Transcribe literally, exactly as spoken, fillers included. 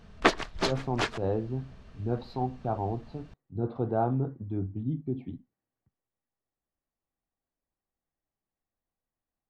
soixante-seize neuf cent quarante Notre-Dame de Bliquetuit